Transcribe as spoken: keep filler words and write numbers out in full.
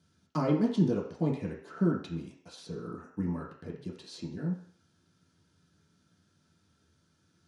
I mentioned that a point had occurred to me, sir, remarked Pedgift Senior